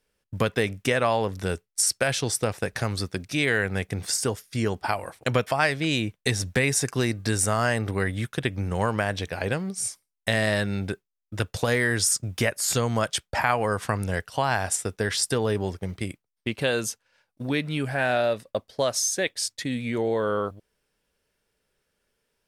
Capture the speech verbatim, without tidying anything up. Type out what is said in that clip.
but they get all of the special stuff that comes with the gear and they can still feel powerful. But five E is basically designed where you could ignore magic items and the players get so much power from their class that they're still able to compete. Because when you have a plus six to your